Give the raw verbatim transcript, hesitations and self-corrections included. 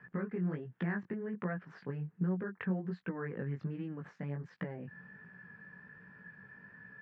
Brokenly, gaspingly, breathlessly, Milberg told the story of his meeting with Sam Stay.